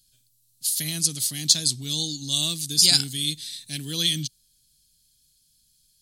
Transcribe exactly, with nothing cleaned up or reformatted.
fans of the franchise will love this yeah. movie and really enjoy